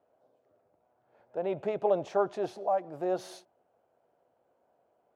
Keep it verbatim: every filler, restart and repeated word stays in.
They need people in churches like this